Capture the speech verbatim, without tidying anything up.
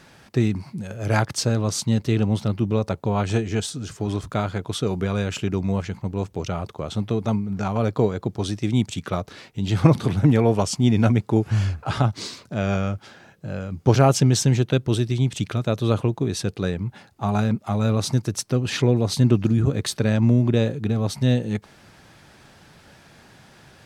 ty reakce vlastně těch demonstrantů byla taková, že, že v fouzovkách jako se objali a šli domů a všechno bylo v pořádku. Já jsem to tam dával jako, jako pozitivní příklad, jenže ono tohle mělo vlastní dynamiku a e, pořád si myslím, že to je pozitivní příklad, já to za chvilku vysvětlím, ale, ale vlastně teď to šlo vlastně do druhého extrému, kde, kde vlastně jak